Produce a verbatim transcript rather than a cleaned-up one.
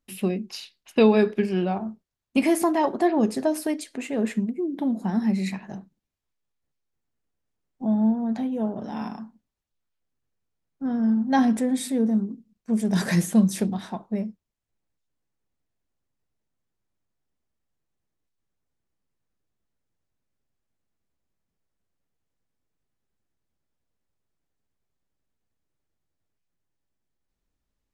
Switch，所以我也不知道。你可以送带我，但是我知道 Switch 不是有什么运动环还是啥的。哦，它有啦。嗯，那还真是有点不知道该送什么好嘞。